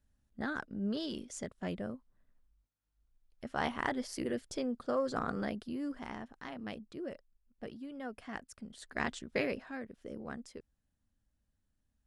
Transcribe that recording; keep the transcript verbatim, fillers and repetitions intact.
Not me, said Fido. If I had a suit of tin clothes on like you have, I might do it, but you know cats can scratch very hard if they want to.